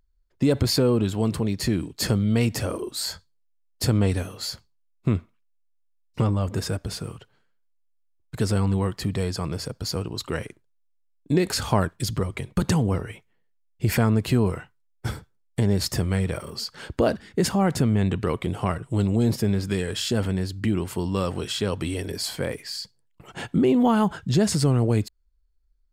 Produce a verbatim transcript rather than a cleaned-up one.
The episode is one twenty-two, tomatoes. Tomatoes. Hmm. I love this episode because I only worked two days on this episode. It was great. Nick's heart is broken, but don't worry. He found the cure, and it's tomatoes. But it's hard to mend a broken heart when Winston is there shoving his beautiful love with Shelby in his face. Meanwhile, Jess is on her way